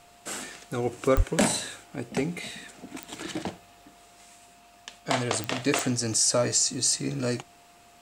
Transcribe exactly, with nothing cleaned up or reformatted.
There are purples, I think, and there's a big difference in size. You see, like